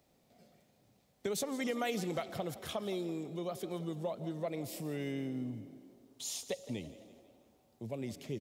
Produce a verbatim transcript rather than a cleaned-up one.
There was something really amazing about kind of coming, I think we were running through Stepney with one of these kids.